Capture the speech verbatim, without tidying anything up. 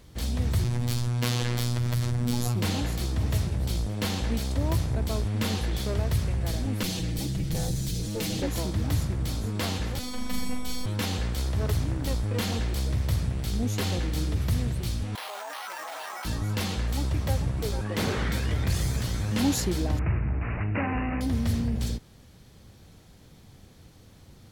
We talk about music. Solas tengara. Música. Vorbim despre muzică. Muzica de Muzica de Musila.